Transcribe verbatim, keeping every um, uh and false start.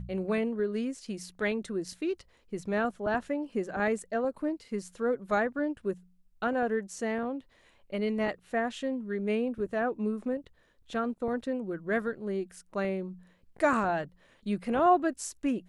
and when released he sprang to his feet, his mouth laughing, his eyes eloquent, his throat vibrant with unuttered sound, and in that fashion remained without movement, John Thornton would reverently exclaim, "God, you can all but speak!